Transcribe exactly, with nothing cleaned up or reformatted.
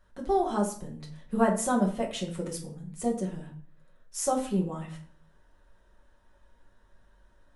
The poor husband, who had some affection for this woman, said to her, "Softly, wife,